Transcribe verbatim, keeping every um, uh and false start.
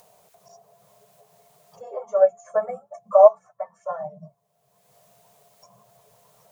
He enjoyed swimming, golf and flying.